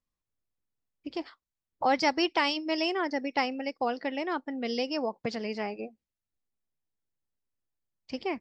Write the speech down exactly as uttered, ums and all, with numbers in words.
ठीक है। और जब भी टाइम मिले ना, जब भी टाइम मिले कॉल कर लेना, अपन मिल लेंगे, वॉक पे चले जाएंगे। ठीक है।